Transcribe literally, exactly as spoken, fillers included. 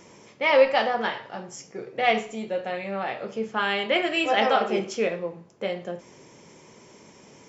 then I wake up then I'm like I'm screwed then I see the timing like okay fine then the thing is I thought can chill at home ten thirty